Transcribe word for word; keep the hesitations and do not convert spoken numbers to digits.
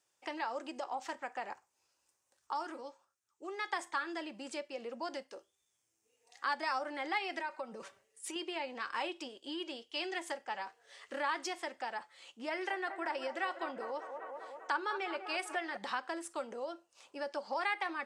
ಯಾಕಂದರೆ ಅವ್ರಿಗಿದ್ದ ಆಫರ್ ಪ್ರಕಾರ ಅವರು ಉನ್ನತ ಸ್ಥಾನದಲ್ಲಿ ಬಿ ಜೆ ಪಿಯಲ್ಲಿ ಇರ್ಬೋದಿತ್ತು. ಆದರೆ ಅವ್ರನ್ನೆಲ್ಲ ಎದುರಾಕೊಂಡು ಸಿ ಬಿ ಐನ, ಐ ಟಿ, ಇ ಡಿ, ಕೇಂದ್ರ ಸರ್ಕಾರ, ರಾಜ್ಯ ಸರ್ಕಾರ ಎಲ್ಲರನ್ನ ಕೂಡ ಎದುರಾಕೊಂಡು ತಮ್ಮ ಮೇಲೆ ಕೇಸ್ಗಳನ್ನ ದಾಖಲಿಸ್ಕೊಂಡು ಇವತ್ತು ಹೋರಾಟ ಮಾಡ್ತಾ